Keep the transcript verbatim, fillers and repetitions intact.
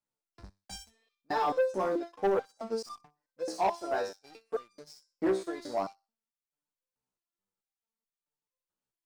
Now, let's learn the chorus of the song. This also has eight phrases. Here's phrase one.